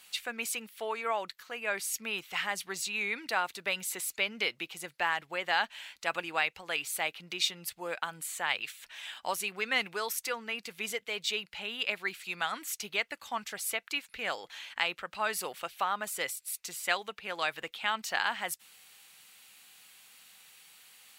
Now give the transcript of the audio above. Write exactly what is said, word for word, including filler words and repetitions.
For missing four-year-old Cleo Smith has resumed after being suspended because of bad weather. W A Police say conditions were unsafe. Aussie women will still need to visit their G P every few months to get the contraceptive pill. A proposal for pharmacists to sell the pill over the counter has